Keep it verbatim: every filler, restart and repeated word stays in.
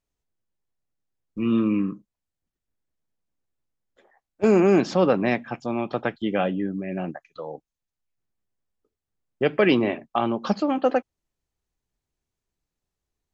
うん。うんうん、そうだね。カツオのたたきが有名なんだけど、やっぱりね、あの、カツオのたたき